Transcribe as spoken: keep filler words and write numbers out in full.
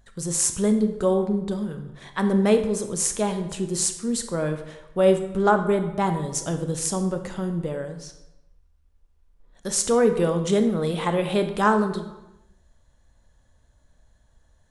It was a splendid golden dome, and the maples that were scattered through the spruce grove waved blood-red banners over the sombre cone-bearers. The Story Girl generally had her head garlanded